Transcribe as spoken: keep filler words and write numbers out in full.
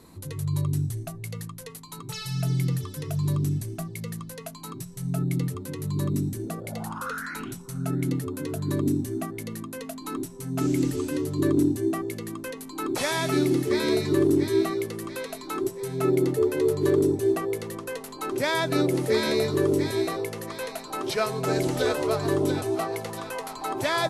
Can you feel jungle is flipper? Can